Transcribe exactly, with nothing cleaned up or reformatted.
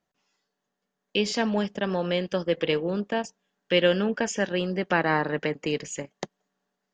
Ella muestra momentos de preguntas, pero nunca se rinde para arrepentirse.